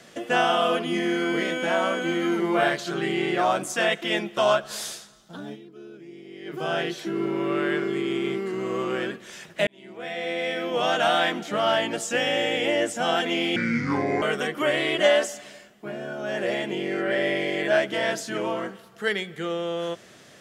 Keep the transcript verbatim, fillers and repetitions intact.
Without you, without you, actually on second thought, I believe I surely could. Anyway, what I'm trying to say is, honey, you're the greatest. Well, at any rate, I guess you're pretty good.